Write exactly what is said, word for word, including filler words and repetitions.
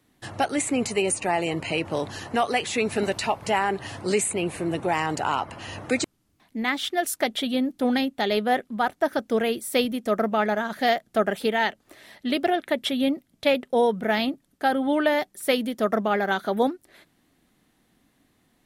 But listening to the Australian people, not lecturing from the top down, listening from the ground up. Bridget nationals கட்சியின் துணைத் தலைவர் வர்த்தகத்துறை செய்தி தொடர்பாளராக தொடர்கிறார். Liberal கட்சியின் டெட் ஓ பிரைன் கருவூல செய்தி தொடர்பாளராகவும்,